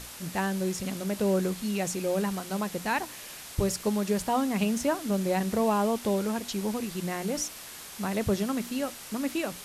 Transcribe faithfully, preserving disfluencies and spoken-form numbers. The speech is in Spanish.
pintando, diseñando metodologías y luego las mando a maquetar, pues como yo he estado en agencia donde han robado todos los archivos originales, ¿vale? Pues yo no me fío, no me fío.